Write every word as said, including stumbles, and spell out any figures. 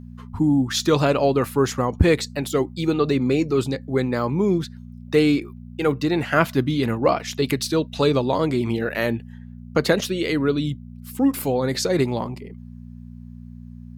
who still had all their first round picks. And so even though they made those win now moves, they, you know, didn't have to be in a rush. They could still play the long game here and potentially a really fruitful and exciting long game.